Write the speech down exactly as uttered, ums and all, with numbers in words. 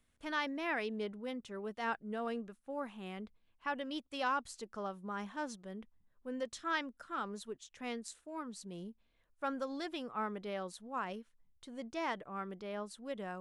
Can I marry midwinter without knowing beforehand how to meet the obstacle of my husband when the time comes which transforms me from the living Armadale's wife to the dead Armadale's widow?